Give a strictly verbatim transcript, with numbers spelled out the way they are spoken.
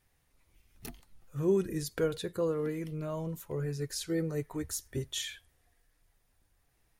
Hood is particularly known for his extremely quick speech.